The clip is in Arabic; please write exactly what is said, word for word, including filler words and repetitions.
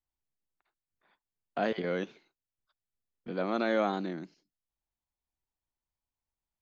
ايوه، أيوة. للأمانة ايوه يعني.